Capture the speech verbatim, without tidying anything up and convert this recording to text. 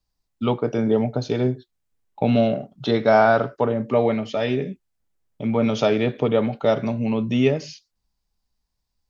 lo que tendríamos que hacer es como llegar, por ejemplo, a Buenos Aires. En Buenos Aires podríamos quedarnos unos días